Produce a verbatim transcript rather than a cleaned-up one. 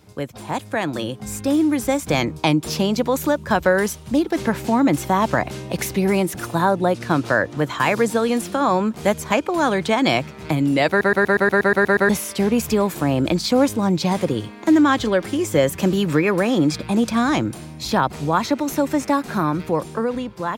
With pet-friendly, stain-resistant, and changeable slipcovers made with performance fabric, experience cloud-like comfort with high-resilience foam that's hypoallergenic and never... The sturdy steel frame ensures longevity, and the modular pieces can be rearranged anytime. Shop washable sofas dot com for early Black